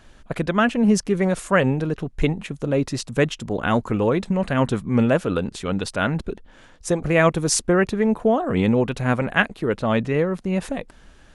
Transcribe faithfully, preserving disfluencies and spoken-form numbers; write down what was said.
I could imagine he's giving a friend a little pinch of the latest vegetable alkaloid, not out of malevolence, you understand, but simply out of a spirit of inquiry in order to have an accurate idea of the effect.